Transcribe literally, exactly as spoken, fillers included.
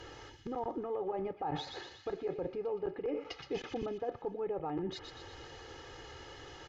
No, no la guanya pas, perquè a partir del decret és comentat com ho era abans.